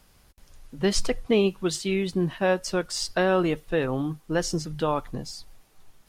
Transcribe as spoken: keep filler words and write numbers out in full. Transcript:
This technique was used in Herzog's earlier film "Lessons of Darkness".